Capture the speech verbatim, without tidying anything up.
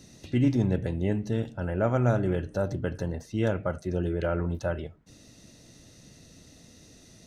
De espíritu independiente, anhelaba la libertad y pertenecía al Partido Liberal Unitario.